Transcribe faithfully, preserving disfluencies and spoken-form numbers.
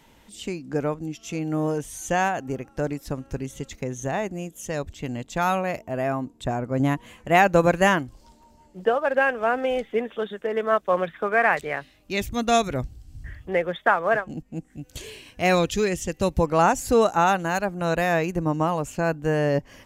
Grovničinu sa direktoricom turističke zajednice općine Čale, Reom Čargonja. Rea, dobar dan. Dobar dan vam i svim slušateljima Pomorskog radija. Jesmo dobro? Nego šta, moram. Evo, čuje se to po glasu, a naravno, Rea, idemo malo sad